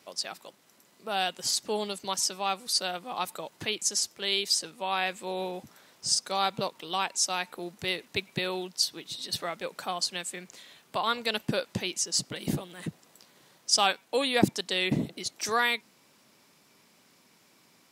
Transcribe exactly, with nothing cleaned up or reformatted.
see, I've got uh, the spawn of my survival server. I've got Pizza Spleef, Survival, Skyblock, Light Cycle, bi Big Builds, which is just where I built castle and everything. But I'm going to put Pizza Spleef on there. So all you have to do is drag